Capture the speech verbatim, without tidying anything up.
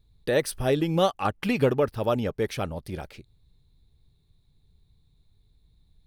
Tax ફાઇલિંગમાં આટલી ગડબડ થવાની અપેક્ષા નહોતી રાખી.